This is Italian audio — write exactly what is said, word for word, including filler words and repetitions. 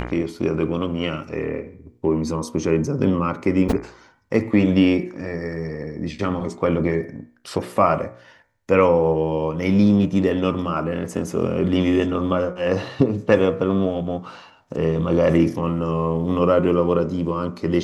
perché io ho studiato economia e poi mi sono specializzato in marketing e quindi eh, diciamo che è quello che so fare, però nei limiti del normale, nel senso nei limiti del normale per, per un uomo, eh, magari con uh, un orario lavorativo anche